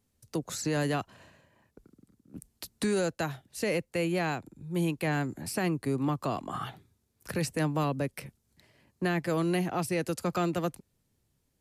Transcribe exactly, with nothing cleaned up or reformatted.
tuksia ja työtä, se ettei jää mihinkään sänkyyn makaamaan. Christian Wahlbeck, nääkö on ne asiat, jotka kantavat